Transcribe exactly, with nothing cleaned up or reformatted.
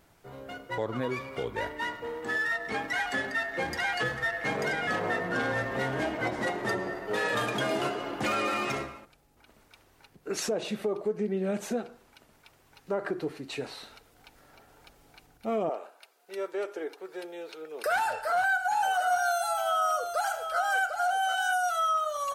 Kornel Koda. S-a și făcut dimineața? Da, cât o fi ceasul? Ah, e abia trecut de miezul nopții.